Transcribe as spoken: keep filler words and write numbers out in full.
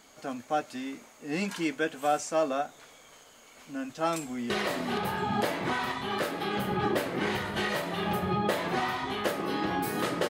Tampati inki betvasala nantanguye.